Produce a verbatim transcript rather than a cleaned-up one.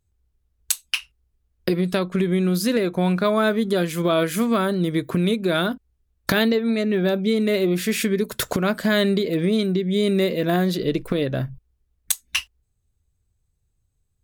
Ebitakuri binuzire kwonka wabirya juba juba nibikuniga kandi ebimwe nibiba byine ebishushu birikutukura kandi ebindi byine erangi erikwera.